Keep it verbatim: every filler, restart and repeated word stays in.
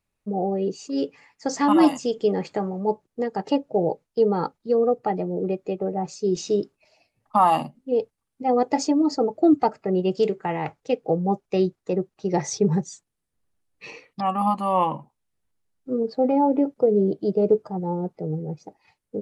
も多いし、そう、寒いはい。地域の人もも、なんか結構今、ヨーロッパでも売れてるらしいし、はい。で、で、私もそのコンパクトにできるから結構持っていってる気がします。なるほど。うん、それをリュックに入れるかなって思いました。